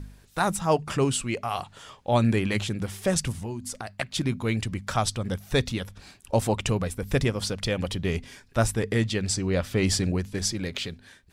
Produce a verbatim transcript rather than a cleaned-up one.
That's how close we are on the election. The first votes are actually going to be cast on the thirtieth of October. It's the thirtieth of September today. That's the urgency we are facing with this election.